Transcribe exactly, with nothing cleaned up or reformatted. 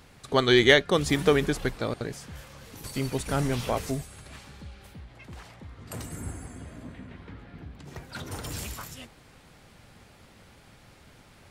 Cuando llegué con ciento veinte espectadores. Los tiempos cambian, papu.